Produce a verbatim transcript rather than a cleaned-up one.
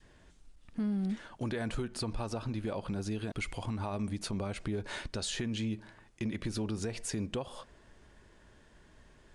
Hm. Und er enthüllt so ein paar Sachen, die wir auch in der Serie besprochen haben, wie zum Beispiel, dass Shinji in Episode sechzehn doch